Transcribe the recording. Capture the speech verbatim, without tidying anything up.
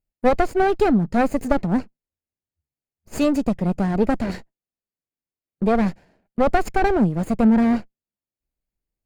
私の意見も大切だと？信じてくれてありがとう。では、私からも言わせてもらう。